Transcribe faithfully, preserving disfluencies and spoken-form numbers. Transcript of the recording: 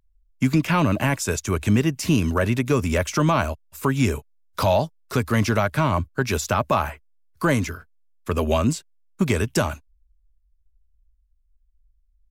You can count on access to a committed team ready to go the extra mile for you. Call, click Grainger dot com, or just stop by. Grainger, for the ones who get it done.